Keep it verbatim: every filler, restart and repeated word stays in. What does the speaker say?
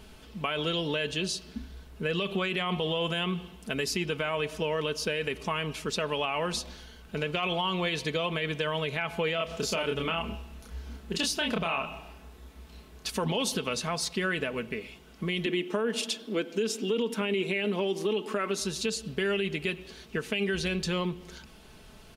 by little ledges. They look way down below them, and they see the valley floor, let's say. They've climbed for several hours, and they've got a long ways to go. Maybe they're only halfway up the side of the mountain. But just think about, for most of us, how scary that would be. I mean, to be perched with this little tiny handholds, little crevices, just barely to get your fingers into them.